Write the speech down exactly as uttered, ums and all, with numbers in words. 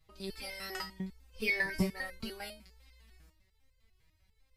You can hear the man doing.